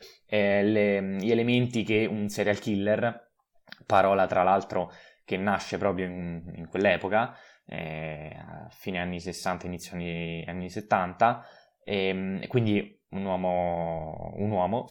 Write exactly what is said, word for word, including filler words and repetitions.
eh, le, gli elementi che un serial killer, parola tra l'altro che nasce proprio in, in quell'epoca, eh, a fine anni sessanta, inizio anni, anni settanta, e, e quindi un uomo, un uomo